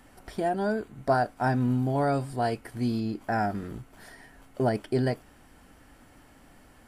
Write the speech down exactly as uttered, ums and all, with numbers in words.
piano, but I'm more of like the um like elect